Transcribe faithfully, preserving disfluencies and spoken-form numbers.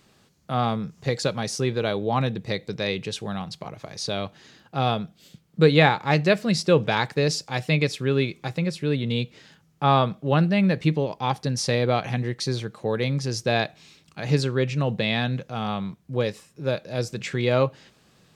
um, picks up my sleeve that I wanted to pick, but they just weren't on Spotify. So, um, but yeah, I definitely still back this. I think it's really, I think it's really unique. Um, one thing that people often say about Hendrix's recordings is that his original band, um, with the, as the trio,